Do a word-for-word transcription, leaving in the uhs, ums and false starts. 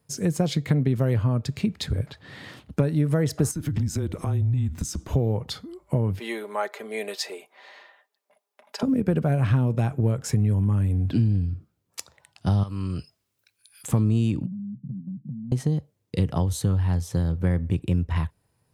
It's, it's actually can be very hard to keep to it. But you very specifically said, I need the support of you, my community. Tell me a bit about how that works in your mind. Mm. Um, for me, is it? It also has a very big impact